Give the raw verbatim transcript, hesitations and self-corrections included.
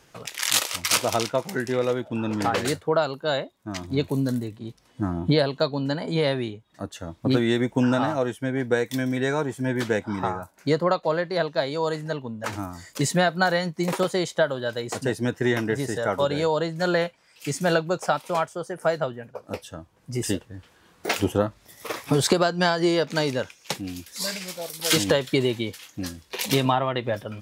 अच्छा, हल्का क्वालिटी वाला भी कुंदन मिल जाएगा। ये थोड़ा हल्का है। हाँ, ये कुंदन देखिए। हाँ, ये हल्का कुंदन है, ये हैवी है। अच्छा, मतलब ये, ये भी कुंदन हाँ, है और इसमें भी बैक में मिलेगा और इसमें भी बैक मिलेगा। हाँ, ये थोड़ा क्वालिटी हल्का है, ये ओरिजिनल कुंदन है। हाँ, इसमें अपना रेंज तीन सौ से स्टार्ट हो जाता है। अच्छा, इसमें थ्री हंड्रेड से स्टार्ट और ये ओरिजिनल है, इसमें लगभग सात सौ आठ सौ से फाइव थाउजेंड का। अच्छा जी, ठीक है। दूसरा, उसके बाद में आज ये अपना इधर इस टाइप की देखिए, ये मारवाड़ी पैटर्न।